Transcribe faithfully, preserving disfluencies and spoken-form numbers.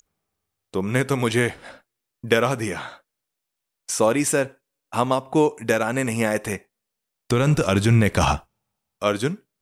तुमने तो मुझे डरा दिया। सॉरी सर, हम आपको डराने नहीं आए थे। तुरंत अर्जुन ने कहा। अर्जुन?